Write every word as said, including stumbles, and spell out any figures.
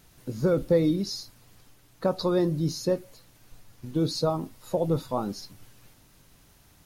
The Pays, quatre-vingt-dix-sept, deux cents Fort-de-France